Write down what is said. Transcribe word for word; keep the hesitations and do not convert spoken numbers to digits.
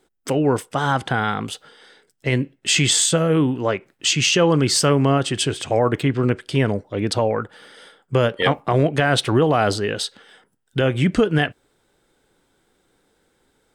four or five times. And she's so, like, she's showing me so much, it's just hard to keep her in the kennel. Like, it's hard. But yep. I, I want guys to realize this. Doug, you putting that